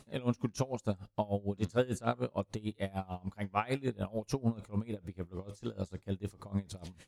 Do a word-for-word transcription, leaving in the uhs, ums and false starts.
eller undskyld, torsdag, og det er tredje etape, og det er omkring Vejle, den er over to hundrede kilometer, vi kan vel godt tillade os at kalde det for kongeetappen.